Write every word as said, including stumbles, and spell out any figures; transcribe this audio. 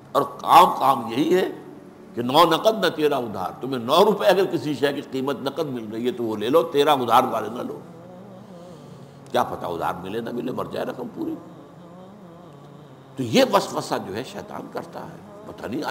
और काम काम यही है कि नौ नकद न तेरह उधार। तुम्हें नौ रुपए अगर किसी शय की कीमत नकद मिल रही है तो वो ले लो, तेरह उधार वाले ना लो। क्या पता उधार मिले ना मिले, मर जाए रकम पूरी। तो ये वसवसा जो है शैतान करता है, पता नहीं